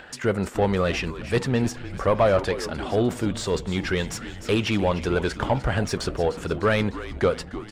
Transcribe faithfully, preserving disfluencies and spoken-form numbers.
driven formulation, vitamins, probiotics, and whole food sourced nutrients, A G one delivers comprehensive support for the brain, gut,